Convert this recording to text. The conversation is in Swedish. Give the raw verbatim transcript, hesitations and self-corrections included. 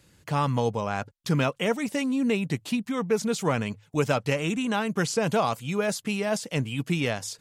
Com mobile app to mail everything you need to keep your business running with up to eighty-nine percent off U S P S and U P S.